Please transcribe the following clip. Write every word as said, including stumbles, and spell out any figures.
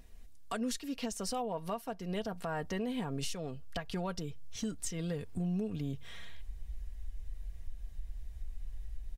Og nu skal vi kaste os over, hvorfor det netop var denne her mission, der gjorde det hidtil umulige.